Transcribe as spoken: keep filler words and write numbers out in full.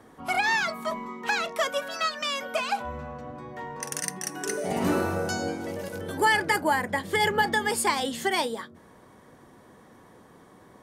Ralph! Eccoti finalmente! Guarda, guarda, ferma dove sei, Freya!